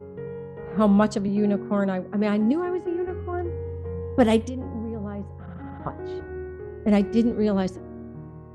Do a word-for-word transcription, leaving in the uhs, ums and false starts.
how much of a unicorn I, I mean, I knew I was a unicorn, but I didn't realize how much. And I didn't realize